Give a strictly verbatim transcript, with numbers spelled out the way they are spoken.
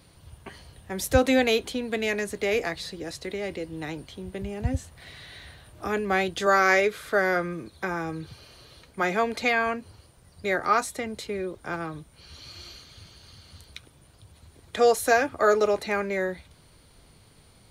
I'm still doing eighteen bananas a day. Actually, yesterday I did nineteen bananas on my drive from um, my hometown near Austin to um, Tulsa, or a little town near